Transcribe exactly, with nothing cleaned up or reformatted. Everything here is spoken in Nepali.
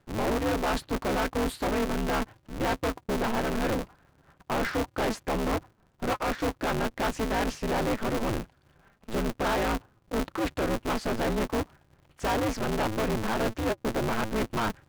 मौर्य वास्तुकलाको सबैभन्दा व्यापक उदाहरणहरू अशोकका स्तम्भ र अशोकका नक्कासीदार शिलालेखहरू हुन्, जुन प्राय उत्कृष्ट रूपमा सजाइएको चालीस भन्दा बढी भारतीय उपमहाद्वीपमा